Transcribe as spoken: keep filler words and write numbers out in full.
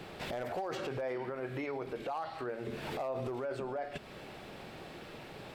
And of course today we're going to deal with the doctrine of the resurrection.